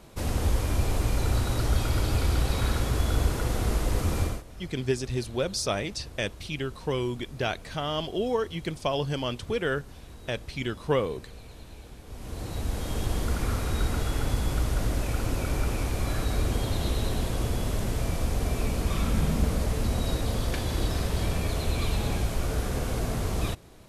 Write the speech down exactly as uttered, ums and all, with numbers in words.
You can visit his website at peter krogh dot com, or you can follow him on Twitter at Peter Krogh.